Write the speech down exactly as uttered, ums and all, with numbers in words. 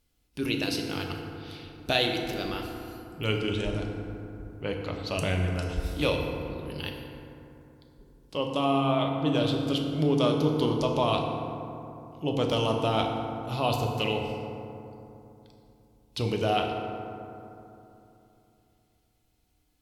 pyritään sinne aina päivittelemään. Löytyy sieltä Veikka Sareen nimellä. Joo, juuri näin. Tota, mitä jos tässä muuta tuttuun tapaa lopetellaan tää haastattelu. Sun pitää